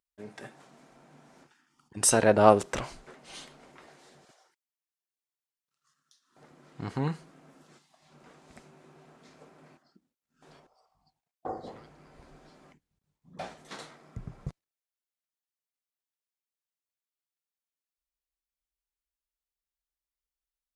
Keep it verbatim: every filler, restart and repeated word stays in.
Pensare ad altro. Mhm.